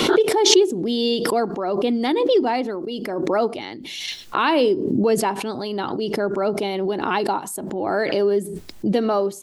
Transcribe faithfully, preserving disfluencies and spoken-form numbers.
not because she's weak or broken. None of you guys are weak or broken. I was definitely not weak or broken when I got support. It was the most